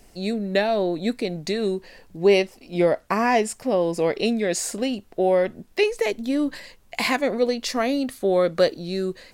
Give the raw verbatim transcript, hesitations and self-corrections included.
you know you can do with your eyes closed or in your sleep, or things that you haven't really trained for, but you